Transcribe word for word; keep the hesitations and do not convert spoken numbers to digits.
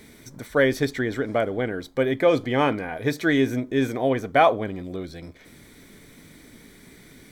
the phrase history is written by the winners, but it goes beyond that. History isn't isn't always about winning and losing.